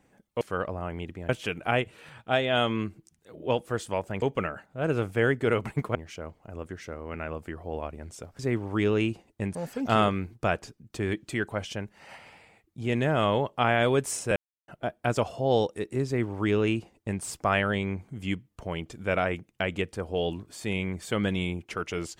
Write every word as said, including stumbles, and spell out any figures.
for allowing me to be on question. I, I, um, well, first of all, thank you. Opener. That is a very good opening question. Your show. I love your show and I love your whole audience. So it's a really, in, oh, thank you. um, but to, to your question, you know, I would say uh, as a whole, it is a really inspiring viewpoint that I, I get to hold, seeing so many churches